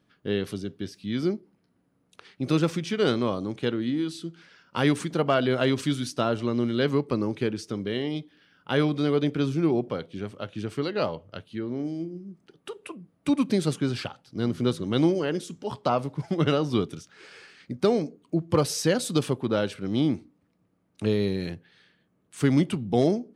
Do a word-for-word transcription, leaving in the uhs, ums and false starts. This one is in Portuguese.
é, fazer pesquisa. Então, já fui tirando, ó, não quero isso. Aí eu fui trabalhando, aí eu fiz o estágio lá na Unilever, opa, não quero isso também. Aí o negócio da empresa júnior, opa, aqui já, aqui já foi legal. Aqui eu não... Tudo, tudo, tudo tem suas coisas chatas, né, no fim das contas. Mas não era insuportável como eram as outras. Então, o processo da faculdade, para mim, é, foi muito bom